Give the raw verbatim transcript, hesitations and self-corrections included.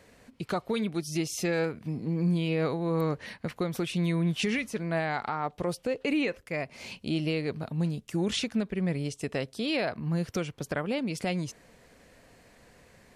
И какой-нибудь здесь не, в коем случае не уничижительное, а просто редкое. Или маникюрщик, например, есть и такие. Мы их тоже поздравляем, если они...